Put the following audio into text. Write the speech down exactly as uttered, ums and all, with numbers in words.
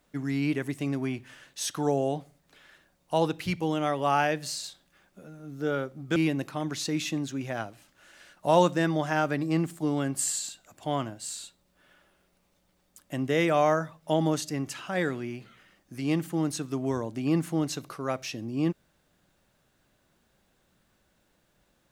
we read, everything that we scroll, all the people in our lives, the and the conversations we have, all of them will have an influence upon us. And they are almost entirely the influence of the world, the influence of corruption, the influence